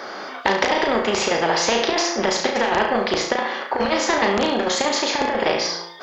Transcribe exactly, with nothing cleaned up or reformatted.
Encara que notícies de les séquies després de la Reconquista comencen en mil dos-cents seixanta-tres.